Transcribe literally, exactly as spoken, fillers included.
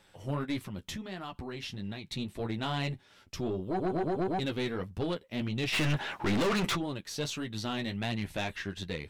Hornady from a two-man operation in nineteen forty-nine to a world innovator of bullet, ammunition, reloading tool, and accessory design and manufacture today.